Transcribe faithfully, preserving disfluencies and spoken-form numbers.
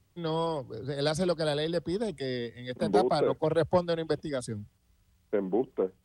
no, él hace lo que la ley le pide, que en esta embuste. etapa no corresponde a una investigación. Se embuste.